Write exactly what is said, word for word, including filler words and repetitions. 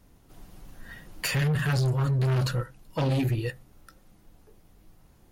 Ken has one daughter, Olivia.